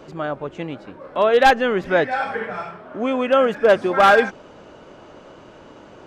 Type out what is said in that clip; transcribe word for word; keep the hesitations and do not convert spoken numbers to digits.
It's my opportunity. Oh, he doesn't respect. We we don't respect you, but if